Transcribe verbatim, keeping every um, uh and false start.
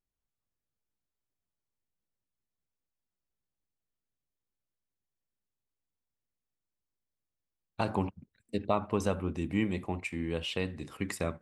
Ah, quand c'est pas imposable au début, mais quand tu achètes des trucs, c'est un